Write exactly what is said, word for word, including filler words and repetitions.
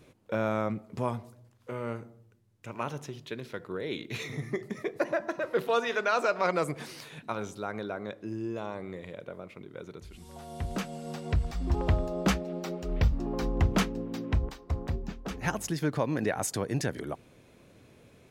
Ähm, boah, äh, da war tatsächlich Jennifer Grey. Bevor sie ihre Nase hat machen lassen. Aber das ist lange, lange, lange her. Da waren schon diverse dazwischen. Herzlich willkommen in der Astor Interview Lounge.